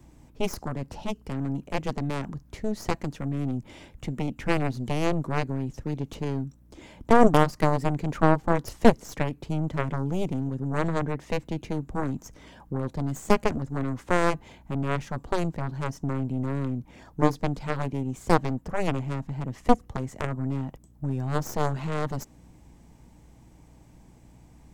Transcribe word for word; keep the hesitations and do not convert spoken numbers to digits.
He scored a takedown on the edge of the mat with two seconds remaining to beat Turner's Dan Gregory three to two. Don Bosco is in control for its fifth straight team title, leading with one hundred fifty-two points. Wilton is second with one hundred five, and Nashville Plainfield has ninety-nine. Lisbon tallied eighty-seven, three and a half ahead of fifth place Alburnett. We also have a